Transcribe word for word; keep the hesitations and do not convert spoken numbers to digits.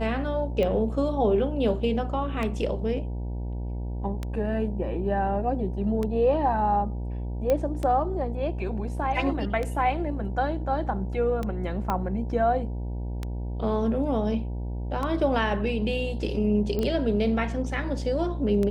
giá nó kiểu khứ hồi lúc nhiều khi nó có hai triệu ấy. Ok, vậy uh, có gì chị mua vé uh, vé sớm sớm nha, vé kiểu buổi sáng Anh... mình bay sáng để mình tới tới tầm trưa mình nhận phòng mình đi chơi. Ờ đúng rồi. Đó, nói chung là đi chị chị nghĩ là mình nên bay sáng sáng một xíu á, mình